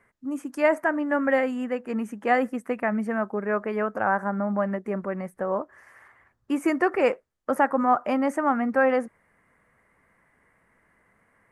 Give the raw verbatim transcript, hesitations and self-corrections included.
Ni siquiera está mi nombre ahí, de que ni siquiera dijiste que a mí se me ocurrió que llevo trabajando un buen de tiempo en esto. Y siento que, o sea, como en ese momento eres